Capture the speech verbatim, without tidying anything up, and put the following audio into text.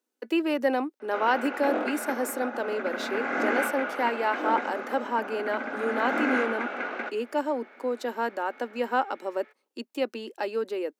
प्रतिवेदनं नवाधिक द्विसहस्रं तमे वर्षे जनसङ्ख्यायाः अर्धभागेन न्यूनातिन्यूनम् एकः उत्कोचः दातव्यः अभवत् इत्यपि अयोजयत्।